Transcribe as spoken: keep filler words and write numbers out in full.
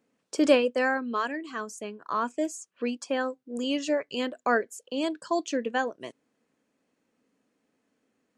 Today there are modern housing, office, retail, leisure and arts and culture development.